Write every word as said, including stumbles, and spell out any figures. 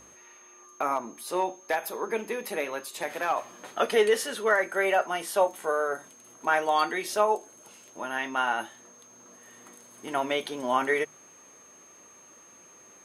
Um, so that's what we're going to do today. Let's check it out. Okay, this is where I grate up my soap for my laundry soap when I'm, uh, you know, making laundry.